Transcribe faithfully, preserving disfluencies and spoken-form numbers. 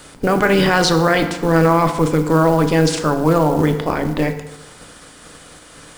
"Nobody has a right to run off with a girl against her will," replied Dick.